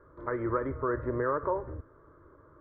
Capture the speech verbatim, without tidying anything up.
Are you ready for a Jimiracle?